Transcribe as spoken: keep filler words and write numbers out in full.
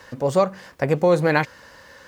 pozor, tak je povedzme naš